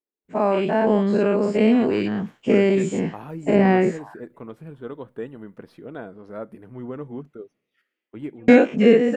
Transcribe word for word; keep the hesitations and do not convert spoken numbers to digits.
Hola, un suero costeño, bueno, ¿qué dice? Ay, ¿conoces el, Eh, eh, conoces el suero costeño? Me impresionas, o sea, tienes muy buenos gustos. Oye, Yo, una, yo